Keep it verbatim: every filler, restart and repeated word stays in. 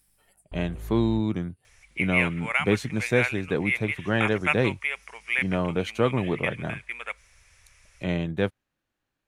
and food and, you Y know, n diaporamas basic necessities that inmediato we y take for empieza a granted every day, propria you problemi know, they're struggling with right now. continuamente di ma da and def